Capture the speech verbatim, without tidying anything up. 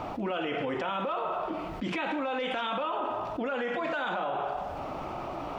ou l'aller pas est en bas, puis quand ou l'aller est en bas, ou l'aller pas est en haut.